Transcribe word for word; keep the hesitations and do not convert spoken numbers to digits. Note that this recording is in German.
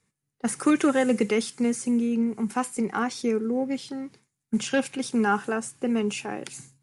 Das kulturelle Gedächtnis hingegen umfasst den archäologischen und schriftlichen Nachlass der Menschheit.